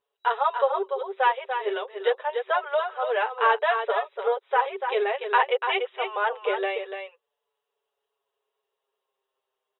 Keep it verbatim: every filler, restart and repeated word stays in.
अहाँ बहुत उत्साहित भेलहुँ जखन सब लोग हमरा आदर सँ प्रोत्साहित केलनि आ एतेक सम्मान केलनि।